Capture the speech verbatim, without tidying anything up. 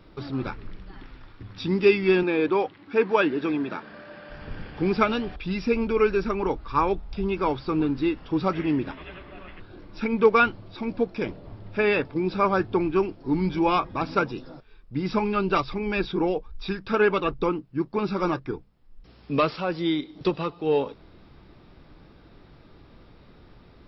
그렇습니다. 징계위원회에도 회부할 예정입니다. 공사는 비생도를 대상으로 가혹행위가 없었는지 조사 중입니다. 생도 간 성폭행, 해외 봉사활동 중 음주와 마사지, 미성년자 성매수로 질타를 받았던 육군사관학교. 마사지도 받고